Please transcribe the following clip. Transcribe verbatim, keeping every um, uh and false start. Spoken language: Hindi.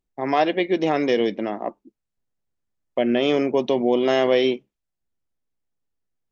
हमारे पे क्यों ध्यान दे रहे हो इतना आप? पर नहीं, उनको तो बोलना है भाई।